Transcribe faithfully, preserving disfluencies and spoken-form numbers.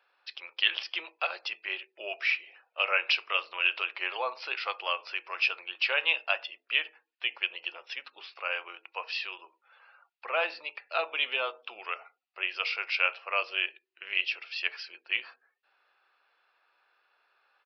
кельтским, а теперь общий. Раньше праздновали только ирландцы, шотландцы и прочие англичане, а теперь тыквенный геноцид устраивают повсюду. Праздник – аббревиатура, произошедшая от фразы «Вечер всех святых»,